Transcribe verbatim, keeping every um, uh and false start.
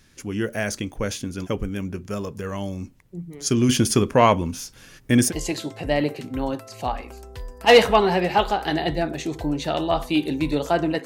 where you're asking questions and helping them develop their own mm-hmm. solutions to the problems. And it's six وكذلك النوت five. هذه أخبارنا لهذه الحلقة. أنا أدهم أشوفكم إن شاء الله في الفيديو القادم.